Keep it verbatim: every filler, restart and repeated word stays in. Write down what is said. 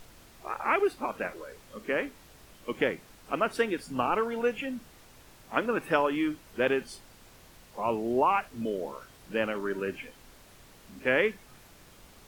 I was taught that way, okay? Okay, I'm not saying it's not a religion. I'm going to tell you that it's a lot more than a religion, okay?